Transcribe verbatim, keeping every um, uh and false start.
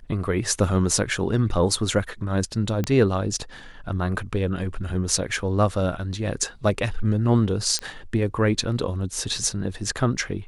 In Greece, the homosexual impulse was recognised and idealised. A man could be an open homosexual lover and yet, like Epaminondas, be a great and honoured citizen of his country.